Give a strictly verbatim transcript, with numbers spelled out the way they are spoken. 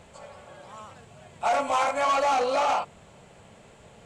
अरे मारने वाला अल्लाह,